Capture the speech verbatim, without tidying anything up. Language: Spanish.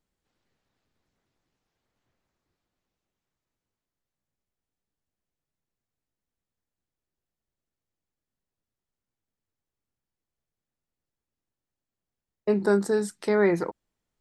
Entonces, ¿qué ves?